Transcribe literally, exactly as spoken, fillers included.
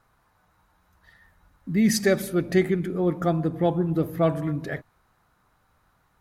These steps were taken to overcome the problems of fraudulent activity.